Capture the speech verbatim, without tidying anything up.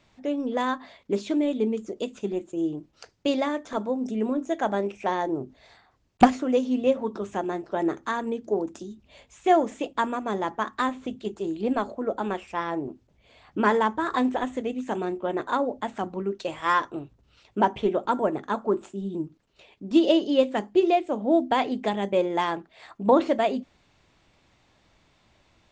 teng la leshome le metso e tsheletseng, pela Thabong dilemong tse ka bang hlano, ba hlolehile ho tlosa mantlwana a mekoti, seo se ama malapa a sekete le makgolo a mahlano. Malapa a ntse a sebedisa mantlwana ao a sa bolokehang, maphelo a bona a kotsing. D A e etsa piletso ho ba ikarabellang, bohle ba